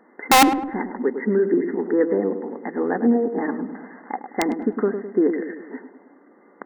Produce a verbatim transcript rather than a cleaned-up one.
Please check which movies will be available at eleven a m at Santikos Theaters.